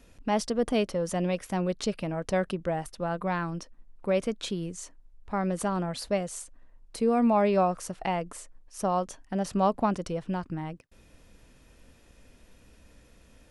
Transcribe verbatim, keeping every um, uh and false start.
Mash the potatoes and mix them with chicken or turkey breast well ground, grated cheese, Parmesan or Swiss, two or more yolks of eggs, salt, and a small quantity of nutmeg.